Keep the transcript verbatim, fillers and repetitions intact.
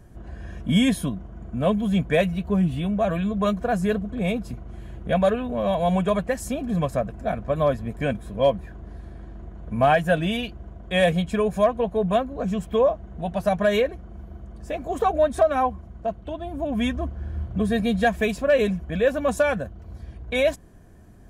Isso não nos impede de corrigir um barulho no banco traseiro para o cliente. É um barulho, uma mão de obra até simples, moçada. Claro, para nós mecânicos, óbvio. Mas ali é, a gente tirou fora, colocou o banco, ajustou, vou passar para ele, sem custo algum adicional. Tá tudo envolvido no serviço que a gente já fez para ele. Beleza, moçada? Esse